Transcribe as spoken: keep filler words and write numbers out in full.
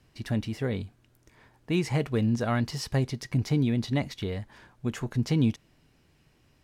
twenty twenty-three. These headwinds are anticipated to continue into next year, which will continue to